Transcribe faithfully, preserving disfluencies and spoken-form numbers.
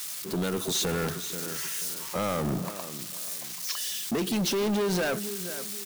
the medical center. Um, making changes at